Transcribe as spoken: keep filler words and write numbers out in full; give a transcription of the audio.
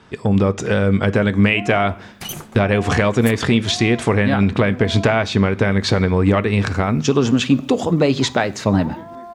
Omdat um, uiteindelijk Meta daar heel veel geld in heeft geïnvesteerd. Voor hen ja. een klein percentage, maar uiteindelijk zijn er miljarden ingegaan. Zullen ze misschien toch een beetje spijt van hebben?